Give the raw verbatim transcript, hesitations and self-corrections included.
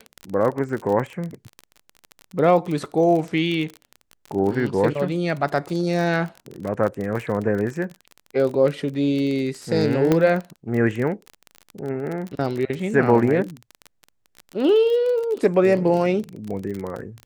Brócolis eu gosto. Brócolis, couve, Couve eu hum, gosto. cenourinha, batatinha. Batatinha eu acho uma delícia. Eu gosto de Hum, cenoura. miojinho. Hum, Não, miojinho não, cebolinha. mas... Hum, cebolinha é bom, hein? Bom demais.